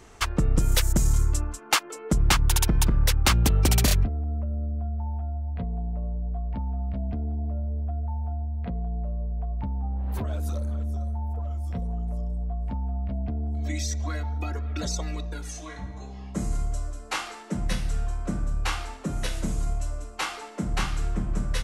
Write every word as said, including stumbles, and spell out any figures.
V-square, but to bless them with that fuego.